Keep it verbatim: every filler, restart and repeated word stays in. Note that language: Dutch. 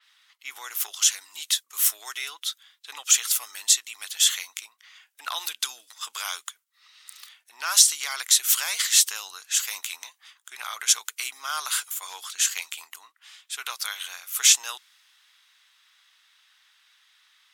Die worden volgens hem niet bevoordeeld ten opzichte van mensen die met een schenking een ander doel gebruiken. En naast de jaarlijkse vrijgestelde schenkingen kunnen ouders ook eenmalig een verhoogde schenking doen, zodat er uh, versneld